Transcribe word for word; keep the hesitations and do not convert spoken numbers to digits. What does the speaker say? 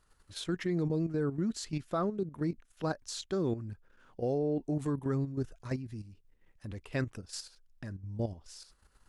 Searching among their roots, he found a great flat stone, all overgrown with ivy and acanthus and moss.